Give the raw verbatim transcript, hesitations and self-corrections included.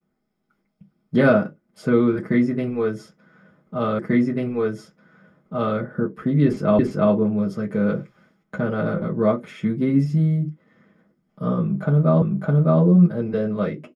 Yeah. So the crazy thing was, uh, crazy thing was, uh, her previous al album was like a kind of rock shoegazy, um, kind of album, kind of album, and then like